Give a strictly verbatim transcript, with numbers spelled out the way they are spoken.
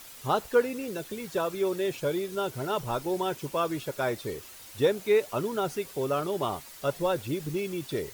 હાથકડીની નકલી ચાવીઓને શરીરના ઘણા ભાગોમાં છુપાવી શકાય છે, જેમ કે અનુનાસિક પોલાણોમાં અથવા જીભની નીચે.